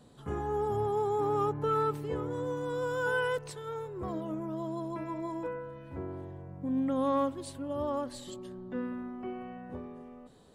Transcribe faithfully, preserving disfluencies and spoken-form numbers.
Hope of your tomorrow, when all is lost,